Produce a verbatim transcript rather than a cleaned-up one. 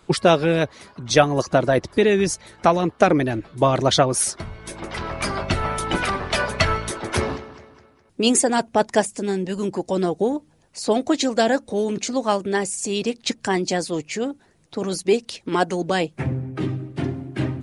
Уштагы жаңылыктарды айтып беребиз, таланттар менен баарлашабыз. Миң санат подкастынын бүгүнкү коногу соңку жылдары коомчулук алдына сейрек чыккан жазуучу Турузбек Мадылбай.